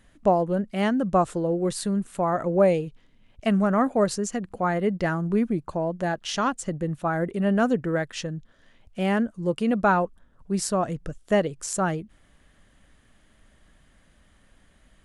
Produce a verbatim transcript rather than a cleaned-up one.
Baldwin and the buffalo were soon far away, and when our horses had quieted down we recalled that shots had been fired in another direction, and, looking about, we saw a pathetic sight.